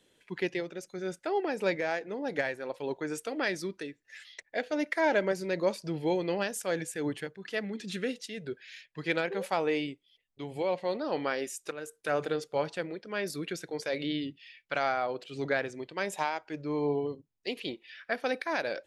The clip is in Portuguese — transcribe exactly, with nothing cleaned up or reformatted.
Porque tem outras coisas tão mais legais, não legais, ela falou coisas tão mais úteis. Aí eu falei, cara, mas o negócio do voo não é só ele ser útil, é porque é muito divertido. Porque na hora que eu falei do voo, ela falou, não, mas tele- teletransporte é muito mais útil, você consegue ir pra outros lugares muito mais rápido. Enfim. Aí eu falei, cara,